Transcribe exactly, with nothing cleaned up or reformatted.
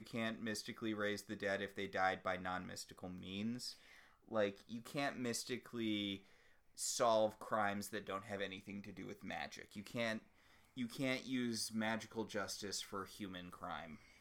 you can't mystically raise the dead if they died by non-mystical means. Like, you can't mystically solve crimes that don't have anything to do with magic. You can't you can't use magical justice for human crime.